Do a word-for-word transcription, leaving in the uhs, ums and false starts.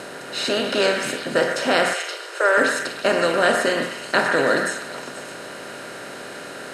She gives the test first and the lesson afterwards.